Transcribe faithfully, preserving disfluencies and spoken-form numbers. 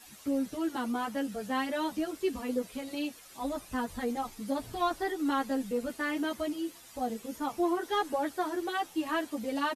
Toll टोलमा मादल बजाएर देउसी भैलो खेल्ने अवस्था छैन, जसको असर मादल व्यवसायमा पनि परेको छ। पोहोरका वर्षहरूमा तिहारको बेला